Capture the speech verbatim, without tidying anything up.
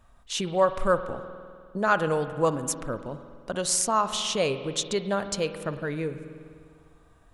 She wore purple, not an old woman's purple, but a soft shade which did not take from her youth.